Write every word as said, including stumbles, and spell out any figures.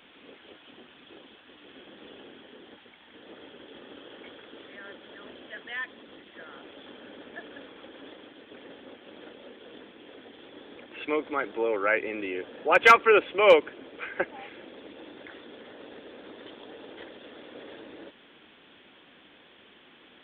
Smoke might blow right into you. Watch out for the smoke!